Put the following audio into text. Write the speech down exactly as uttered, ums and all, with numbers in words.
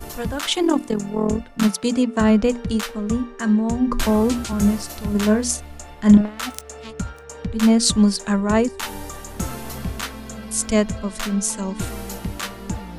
Production of the world must be divided equally among all honest toilers, and happiness must arise instead of himself.